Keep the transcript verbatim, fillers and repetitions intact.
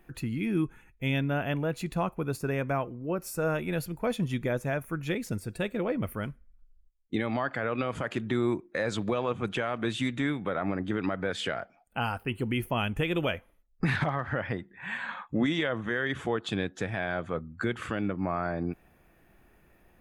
to you and uh, and let you talk with us today about what's uh, you know some questions you guys have for Jason. So take it away, my friend. You know, Mark, I don't know if I could do as well of a job as you do, but I'm going to give it my best shot. I think you'll be fine. Take it away. All right. We are very fortunate to have a good friend of mine